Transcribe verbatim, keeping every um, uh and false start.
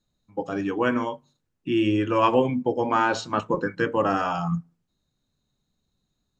un bocadillo bueno y lo hago un poco más, más potente para,